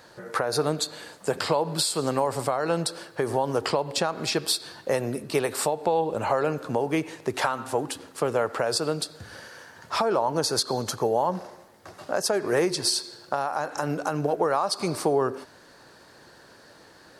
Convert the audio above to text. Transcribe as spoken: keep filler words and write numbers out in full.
President, the clubs from the north of Ireland who've won the club championships in Gaelic football, in hurling, camogie, they can't vote for their president. How long is this going to go on? It's outrageous. Uh, and, and what we're asking for